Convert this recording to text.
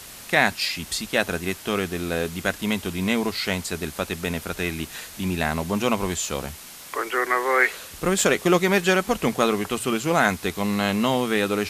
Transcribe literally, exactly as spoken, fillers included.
Cacci, psichiatra, direttore del Dipartimento di Neuroscienze del Fatebenefratelli Fratelli di Milano. Buongiorno professore. Buongiorno a voi. Professore, quello che emerge dal rapporto è un quadro piuttosto desolante, con nove adolescenti